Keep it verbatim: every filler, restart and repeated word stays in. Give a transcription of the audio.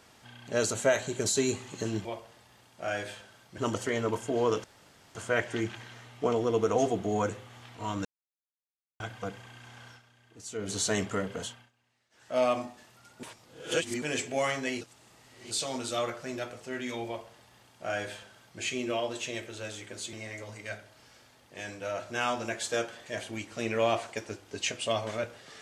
As the fact you can see in I've number three and number four that the factory went a little bit overboard on the but it serves the same purpose. Um, just finished boring the, the cylinders out. I cleaned up a thirty over. I've machined all the chamfers, as you can see the angle here. And uh, now the next step, after we clean it off, get the, the chips off of it,